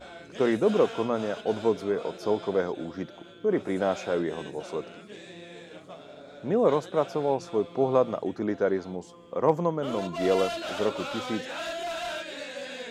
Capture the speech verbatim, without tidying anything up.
ktorí dobro konania odvodzuje od celkového úžitku, ktorý prinášajú jeho dôsledky. Mill rozpracoval svoj pohľad na utilitarizmus v rovnomennom diele z roku tisíc